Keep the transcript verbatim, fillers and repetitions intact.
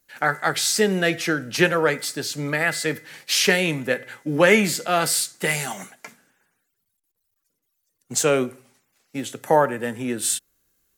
Our, our sin nature generates this massive shame that weighs us down. And so he has departed and he is